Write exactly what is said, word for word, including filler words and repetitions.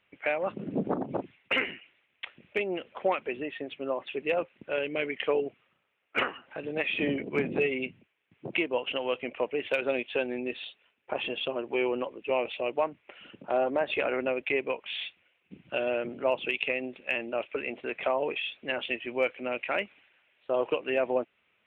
power. Been quite busy since my last video. Uh, you may recall had an issue with the gearbox not working properly, so I was only turning this passenger side wheel and not the driver's side one. Uh, managed to get out of another gearbox um, last weekend, and I've put it into the car, which now seems to be working okay. So I've got the other one